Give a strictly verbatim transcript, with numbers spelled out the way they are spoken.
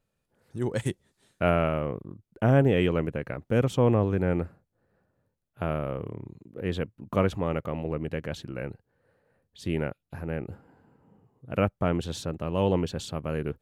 Juu, ei. Ää, ääni ei ole mitenkään persoonallinen. Ää, ei se karisma ainakaan mulle mitenkään silleen siinä hänen räppäämisessään tai laulamisessaan välity.